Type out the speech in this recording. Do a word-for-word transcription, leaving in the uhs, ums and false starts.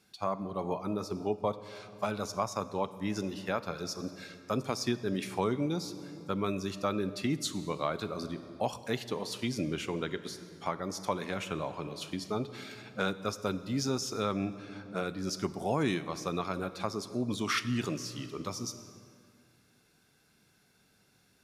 haben oder woanders im Ruhrpott, weil das Wasser dort wesentlich härter ist. Und dann passiert nämlich Folgendes, wenn man sich dann den Tee zubereitet, also die auch echte Ostfriesen-Mischung, da gibt es ein paar ganz tolle Hersteller auch in Ostfriesland, äh, dass dann dieses, ähm, äh, dieses Gebräu, was dann nach einer Tasse ist, oben so Schlieren zieht. Und das ist